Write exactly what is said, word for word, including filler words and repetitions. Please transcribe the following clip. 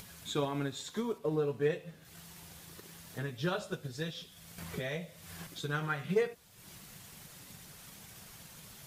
So I'm going to scoot a little bit and adjust the position, okay? So now my hip